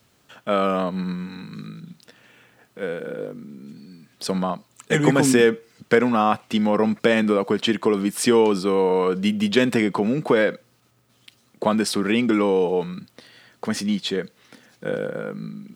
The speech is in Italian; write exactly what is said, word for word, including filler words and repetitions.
Um, eh, insomma, è come com- se per un attimo, rompendo da quel circolo vizioso di, di gente che comunque quando è sul ring lo, come si dice, eh,